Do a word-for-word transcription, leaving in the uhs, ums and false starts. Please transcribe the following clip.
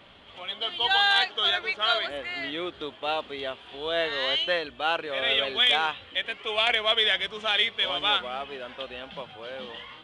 Poniendo el coco en alto, ya tú sabes. El YouTube, papi, a fuego. Ay. Este es el barrio, de verdad. Este es tu barrio, papi, de aquí tú saliste, coño, papá. Papi, tanto tiempo a fuego.